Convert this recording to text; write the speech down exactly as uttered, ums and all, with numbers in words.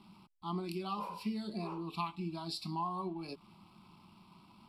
I'm going to get off of here, and we'll talk to you guys tomorrow with